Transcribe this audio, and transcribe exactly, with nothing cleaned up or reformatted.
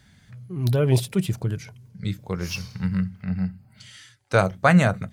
Да, в институте и в колледже. И в колледже. Угу, угу. Так, понятно.